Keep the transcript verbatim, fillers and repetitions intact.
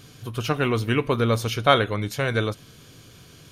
Tutto ciò che è lo sviluppo della società, le condizioni della